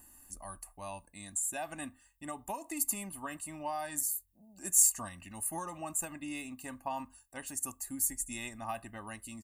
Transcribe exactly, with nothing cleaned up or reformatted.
are twelve and seven, and you know, both these teams ranking wise, it's strange. You know, Ford one seventy-eight and KenPom, they're actually still two sixty-eight in the Hot Tip Bet rankings.